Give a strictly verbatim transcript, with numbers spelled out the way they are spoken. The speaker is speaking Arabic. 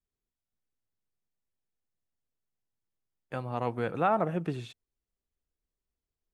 يا نهار ابيض، لا انا بحبش الش-